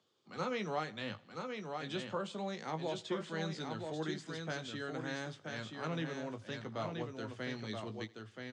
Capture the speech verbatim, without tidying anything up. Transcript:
And I mean right now. And I mean right and just now. Personally, I've and lost two friends in their forties this past year and a half, and I don't even want to think about what their families would be.